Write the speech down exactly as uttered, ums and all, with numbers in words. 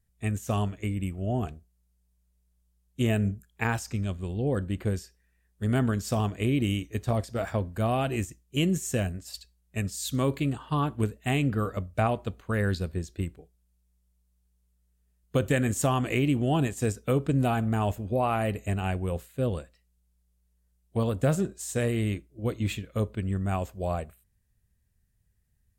and Psalm eighty-one in asking of the Lord, because remember in Psalm eighty, it talks about how God is incensed and smoking hot with anger about the prayers of his people. But then in Psalm eighty-one, it says, open thy mouth wide and I will fill it. Well, it doesn't say what you should open your mouth wide.